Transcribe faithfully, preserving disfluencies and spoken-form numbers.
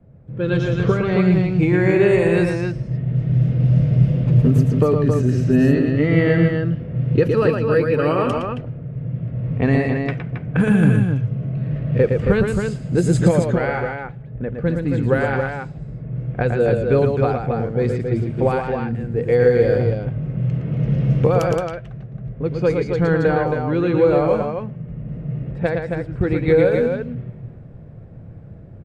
Finished printing, here it is. Let's focus this thing, and you have to like break it off, and it, it prints, this is called raft, and it prints these rafts as a build platform, basically flatten the area. But looks like it turned out really well. Text is pretty good.